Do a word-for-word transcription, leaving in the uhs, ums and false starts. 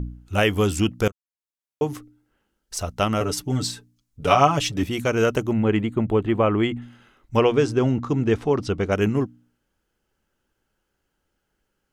L-ai văzut pe Iov? Satan a răspuns, da, și de fiecare dată când mă ridic împotriva lui, mă lovesc de un câmp de forță pe care nu-l